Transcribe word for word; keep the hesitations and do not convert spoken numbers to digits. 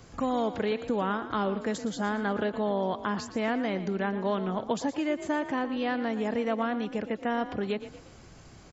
Proiektua aurkeztu zen aurreko astean Durangon. Osakidetzak abian jarri dauan ikerketa proiektu